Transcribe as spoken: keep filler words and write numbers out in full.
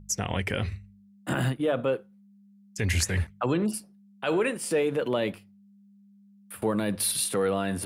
It's not like a. Uh, yeah, but it's interesting. I wouldn't. I wouldn't say that like Fortnite's storylines